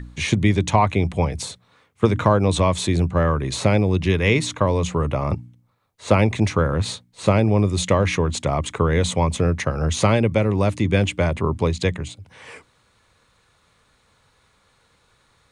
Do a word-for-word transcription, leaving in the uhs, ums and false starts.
should be the talking points for the Cardinals' offseason priorities. Sign a legit ace, Carlos Rodon. Sign Contreras. Sign one of the star shortstops, Correa, Swanson, or Turner. Sign a better lefty bench bat to replace Dickerson.